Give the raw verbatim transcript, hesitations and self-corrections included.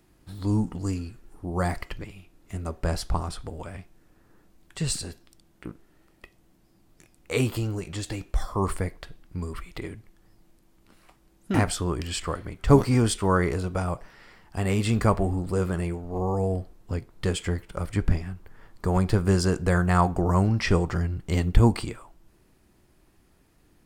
absolutely wrecked me in the best possible way. Just a achingly, just a perfect movie, dude. Hmm. Absolutely destroyed me. Tokyo Story is about an aging couple who live in a rural like district of Japan, going to visit their now grown children in Tokyo.